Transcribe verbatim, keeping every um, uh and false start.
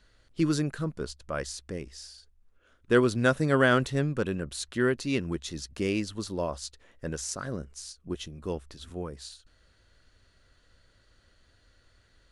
He was encompassed by space. There was nothing around him but an obscurity in which his gaze was lost, and a silence which engulfed his voice.